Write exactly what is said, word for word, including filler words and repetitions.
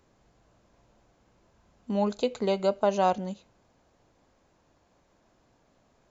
мультик лего пожарный